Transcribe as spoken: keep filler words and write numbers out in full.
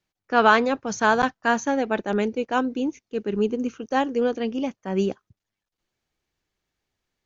Cabañas, posadas, casas, departamentos y campings que permiten disfrutar de una tranquila estadía.